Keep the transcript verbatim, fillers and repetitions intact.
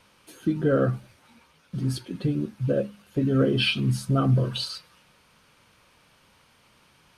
Figure disputing the Federation's numbers.